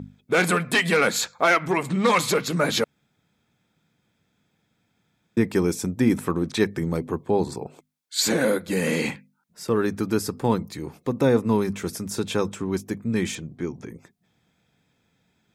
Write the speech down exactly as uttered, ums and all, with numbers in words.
That's ridiculous! I approve no such measure! Ridiculous indeed for rejecting my proposal. Sergei. Sorry to disappoint you, but I have no interest in such altruistic nation-building.